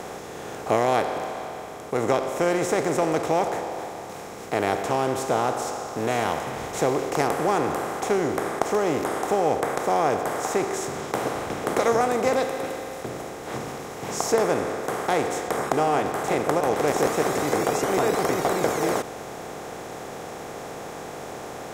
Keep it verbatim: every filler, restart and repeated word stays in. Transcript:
All right, we've got thirty seconds on the clock and our time starts now. So count one, two, three, four, five, six. Got to run and get it. Seven, eight, nine, ten, eleven, twelve, thirteen, fourteen, fifteen, sixteen, seventeen, eighteen, nineteen, twenty.